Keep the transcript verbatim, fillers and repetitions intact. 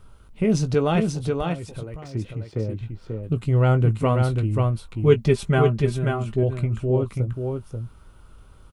Here's a delightful, Here's a delightful surprise, Alexei, she, Alexei said, she said, looking around at Vronsky, who had dismounted, dismounted walking, towards, walking them. towards them.